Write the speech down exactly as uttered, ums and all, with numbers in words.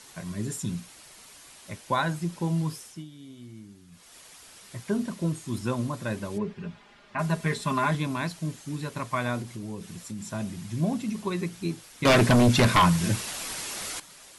cara, mas assim, é quase como se é tanta confusão uma atrás da outra. Cada personagem é mais confuso e atrapalhado que o outro, assim, sabe? De um monte de coisa que teoricamente errada.